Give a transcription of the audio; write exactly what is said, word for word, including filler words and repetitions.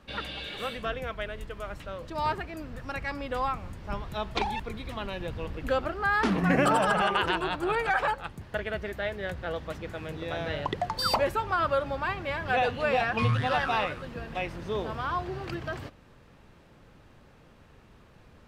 Lo di Bali ngapain aja coba kasih tahu? Cuma masakin mereka mie doang. Sama pergi-pergi uh, kemana aja kalau pergi? Gak pernah. Jemput gue kan. Ntar kita ceritain ya kalau pas kita main yeah. ke pantai ya. Besok malah baru mau main ya, nggak ada gue ya. Mending kita pai, pai susu. Gak mau, gue mau beli tas.